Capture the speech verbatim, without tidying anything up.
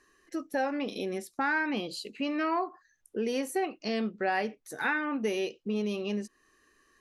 to tell me in Spanish. If you know, listen and write down the meaning in